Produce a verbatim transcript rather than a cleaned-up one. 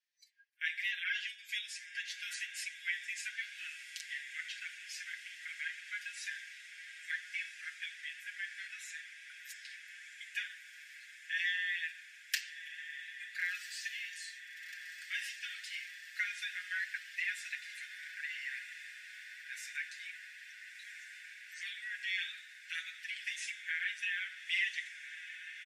A engrenagem do velocímetro está cento e cinquenta em saber o ano. E a quantidade que você vai colocar lá não vai dar certo. Vai tentar pelo menos, mas não vai dar certo. Então, é, no caso seria isso. Mas então aqui, no caso a marca dessa daqui que eu comprei, essa daqui, o valor dela estava trinta e cinco reais, é a média